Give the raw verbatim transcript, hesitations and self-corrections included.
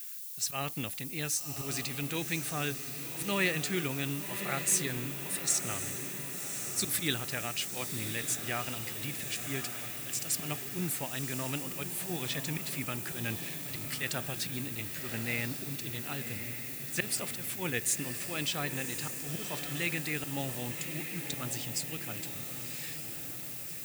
Das Warten auf den ersten positiven Dopingfall, auf neue Enthüllungen, auf Razzien, auf Festnahmen. Zu viel hat der Radsport in den letzten Jahren an Kredit verspielt, als dass man noch unvoreingenommen und euphorisch hätte mitfiebern können bei den Kletterpartien in den Pyrenäen und in den Alpen. Selbst auf der vorletzten und vorentscheidenden Etappe hoch auf dem legendären Mont Ventoux übte man sich in Zurückhaltung.